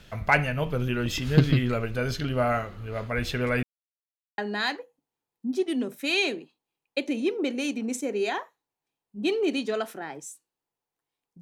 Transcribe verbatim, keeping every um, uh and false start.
campanya, no? Per dir-ho així, i la veritat és que li va, li va aparèixer bé la idea. Alnaaɓe njiɗi no feewi ete yimɓe leydi Nigeria ginniri jollof rice.